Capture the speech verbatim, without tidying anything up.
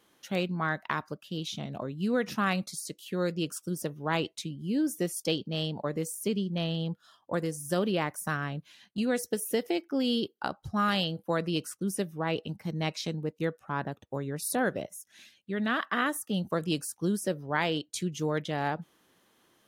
trademark application, or you are trying to secure the exclusive right to use this state name or this city name or this zodiac sign, you are specifically applying for the exclusive right in connection with your product or your service. You're not asking for the exclusive right to Georgia